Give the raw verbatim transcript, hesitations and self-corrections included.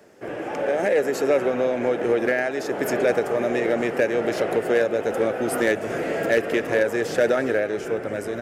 A helyezés az azt gondolom, hogy, hogy reális, egy picit lehetett volna még a méter jobb, és akkor följebb lehetett volna kúszni egy, egy-két helyezéssel, de annyira erős volt a mezőny.